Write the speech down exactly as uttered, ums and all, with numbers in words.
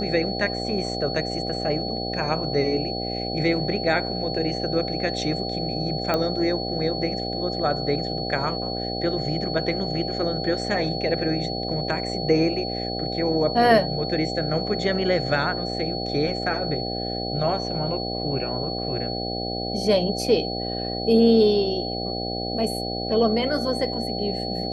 e veio um taxista. O taxista saiu do carro dele e veio brigar com o motorista do aplicativo, que, e falando eu com eu dentro do outro lado, dentro do carro, pelo vidro, batendo no vidro, falando pra eu sair, que era pra eu ir com o táxi dele, porque o, é. o motorista não podia me levar, não sei o que, sabe? Nossa, uma loucura, uma loucura. Gente, e... mas pelo menos você conseguiu